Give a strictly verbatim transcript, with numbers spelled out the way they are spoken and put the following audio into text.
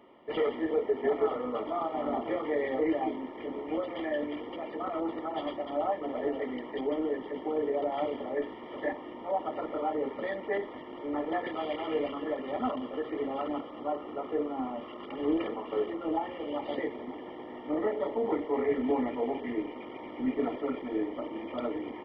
Eso es lo que se no, no, no, no, no, creo que o sea, se vuelven una semana o dos semanas a Canadá y me parece que se vuelve, se puede llegar a dar otra vez. O sea, no va a pasar Ferrari al frente, y McLaren va a ganar de la manera que ganó. Me parece que la van a, va, va a ser una muy bien, haciendo el año más parejo, ¿no? Roberto, ¿cómo es correr el Mónaco? Vos que tuviste la suerte de participar de